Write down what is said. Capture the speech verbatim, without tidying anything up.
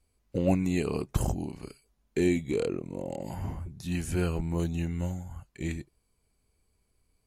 On y retrouve également divers monuments et